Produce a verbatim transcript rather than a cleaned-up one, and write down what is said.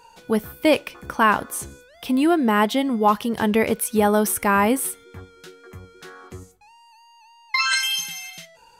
with thick clouds. Can you imagine walking under its yellow skies?